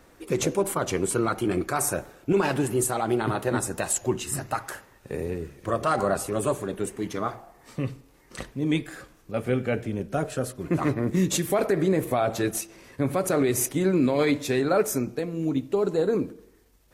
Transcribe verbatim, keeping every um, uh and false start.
Bine, ce pot face? Nu sunt la tine în casă? Nu m-ai adus din Salamina în Atena să te ascult și să tac. E... Protagoras, filozofule, tu spui ceva? Nimic, la fel ca tine, tac și ascult. Da. Și foarte bine faceți. În fața lui Eschil, noi ceilalți suntem muritori de rând.